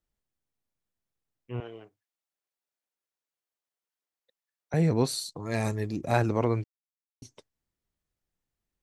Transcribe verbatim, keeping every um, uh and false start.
مم. ايوه، بص، هو يعني الاهل برضه